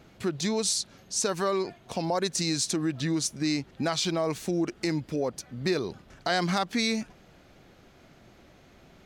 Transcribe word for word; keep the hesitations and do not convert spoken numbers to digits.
produce several commodities to reduce the national food import bill. I am happy